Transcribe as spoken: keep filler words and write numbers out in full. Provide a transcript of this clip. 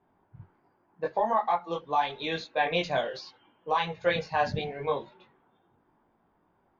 The former up-loop line used by Midhurst line trains has been removed.